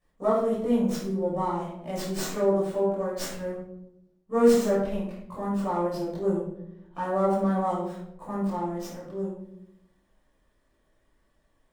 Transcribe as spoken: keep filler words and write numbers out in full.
Lovely things we will buy as we stroll the faubourgs through. Roses are pink, cornflowers are blue. I love my love, cornflowers are blue.